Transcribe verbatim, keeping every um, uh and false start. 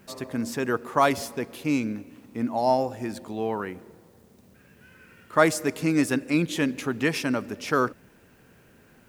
to consider Christ the King in all his glory. Christ the King is an ancient tradition of the church.